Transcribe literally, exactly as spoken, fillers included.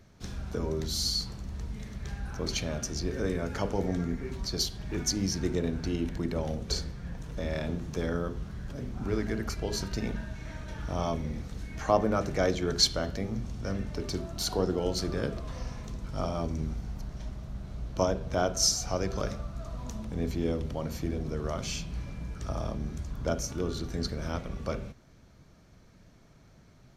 those those chances. You know, a couple of them, just it's easy to get in deep. We don't, and they're a really good explosive team. Um, probably not the guys you're expecting them to, to score the goals they did, um, but that's how they play. And if you want to feed into their rush, um, that's those are things going to happen. But